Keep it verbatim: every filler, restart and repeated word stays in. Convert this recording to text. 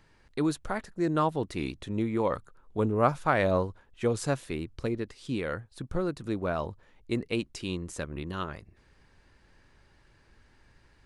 It was practically a novelty to New York when Raphael Josephi played it here superlatively well in eighteen seventy-nine.